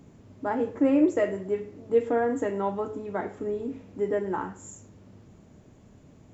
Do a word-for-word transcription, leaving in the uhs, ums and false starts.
but he claims that the difference and novelty rightfully didn't last